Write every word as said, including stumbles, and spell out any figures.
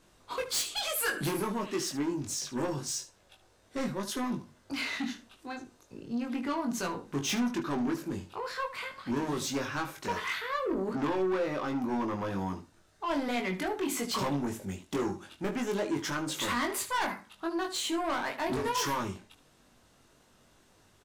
Oh, Jesus! You know what this means, Rose. Hey, what's wrong? Well, you'll be going, so... But you have to come with me. Oh, how can I? Rose, you have to. But how? No way I'm going on my own. Oh, Leonard, don't be such a... Come with me, do. Maybe they'll let you transfer. Transfer? I'm not sure. I, I don't know. Try.